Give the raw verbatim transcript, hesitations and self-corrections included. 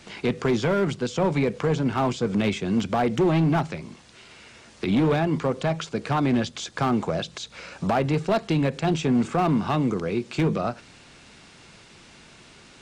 It preserves the Soviet prison house of nations by doing nothing. The U N protects the communists' conquests by deflecting attention from Hungary, Cuba,